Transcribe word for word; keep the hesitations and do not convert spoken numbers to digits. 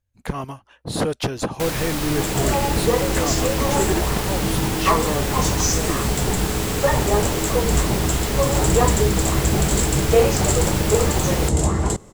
comma, such as Jorge Luis Borges, contributed poems to show our